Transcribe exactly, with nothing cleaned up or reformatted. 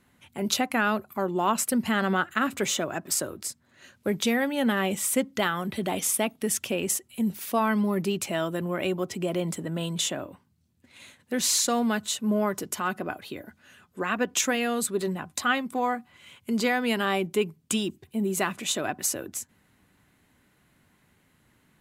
And check out our Lost in Panama after show episodes, where Jeremy and I sit down to dissect this case in far more detail than we're able to get into the main show. There's so much more to talk about here. Rabbit trails we didn't have time for, and Jeremy and I dig deep in these after show episodes.